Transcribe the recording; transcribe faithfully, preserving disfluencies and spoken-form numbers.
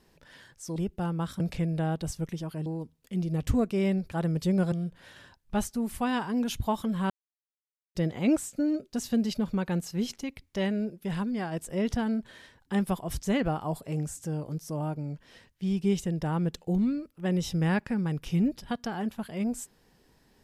so lebbar machen, Kinder, das wirklich auch in die Natur gehen, gerade mit Jüngeren. Was du vorher angesprochen hast, den Ängsten, das finde ich nochmal ganz wichtig, denn wir haben ja als Eltern einfach oft selber auch Ängste und Sorgen. Wie gehe ich denn damit um, wenn ich merke, mein Kind hat da einfach Ängste?